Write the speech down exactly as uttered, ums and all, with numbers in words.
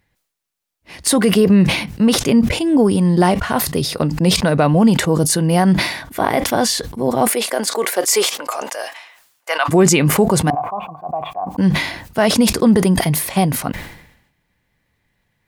Zugegeben, mich den Pinguinen leibhaftig und nicht nur über Monitore zu nähern, war etwas, worauf ich ganz gut verzichten konnte. Denn obwohl sie im Fokus meiner Forschungsarbeit standen, war ich nicht unbedingt ein Fan von.